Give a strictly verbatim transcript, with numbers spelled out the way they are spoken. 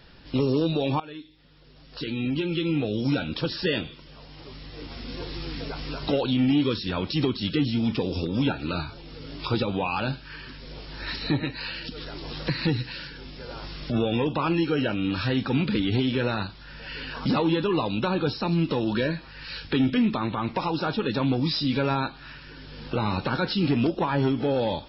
我望下你，靜英英冇人出聲。郭燕呢個時候知道自己要做好人啦，佢就話咧：黃老闆呢個人係咁脾氣噶啦，有嘢都留唔得喺個心度嘅，乒乒乓乓爆晒出嚟就冇事噶啦。嗱，大家千祈唔好怪佢噃。